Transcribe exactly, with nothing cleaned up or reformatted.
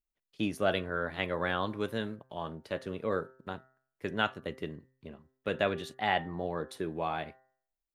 he's letting her hang around with him on Tatooine or not 'cause not that they didn't, you know, but that would just add more to why